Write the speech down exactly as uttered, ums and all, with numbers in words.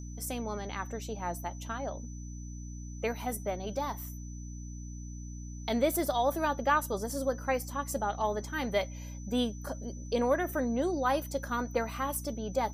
the same woman after she has that child. There has been a death. And this is all throughout the Gospels. This is what Christ talks about all the time, that the in order for new life to come, there has to be death.